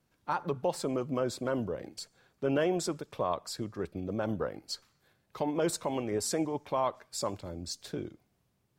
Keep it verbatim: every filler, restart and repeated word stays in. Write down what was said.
At the bottom of most membranes, the names of the clerks who'd written the membranes. Com- most commonly a single clerk, sometimes two.